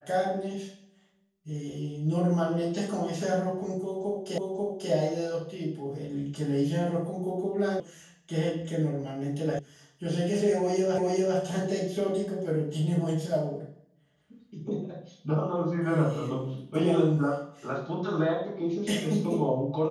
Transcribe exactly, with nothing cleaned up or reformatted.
carnes. Eh, normalmente es con ese arroz con coco que, coco que hay de dos tipos. El que le dicen arroz con coco blanco, que es el que normalmente la... Yo sé que se oye, oye bastante exótico, pero tiene buen sabor. No, no, sí, tienes razón. Eh, Oye, la- con, la- las puntas de anca que dices es como un corte